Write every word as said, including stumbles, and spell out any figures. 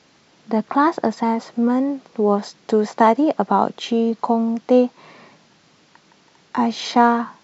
the class assignment was to study about Chee Kong Tet Aisyah